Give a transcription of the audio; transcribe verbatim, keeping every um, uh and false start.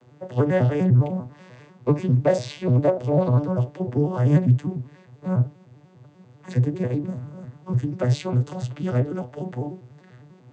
On n'a réellement aucune passion d'apprendre dans leurs propos, rien du tout. Hein. C'était terrible. Aucune passion ne transpirait de leurs propos.